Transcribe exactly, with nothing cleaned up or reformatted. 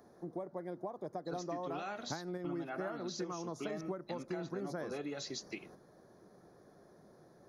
Un cuerpo en el cuarto, está quedando ahora Handling with Care, última, unos seis cuerpos King Princess. No poder y asistir.